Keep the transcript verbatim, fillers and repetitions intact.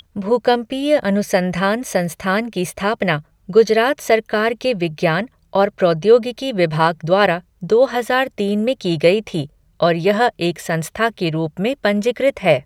भूकंपीय अनुसंधान संस्थान की स्थापना गुजरात सरकार के विज्ञान और प्रौद्योगिकी विभाग द्वारा दो हजार तीन में की गई थी और यह एक संस्था के रूप में पंजीकृत है।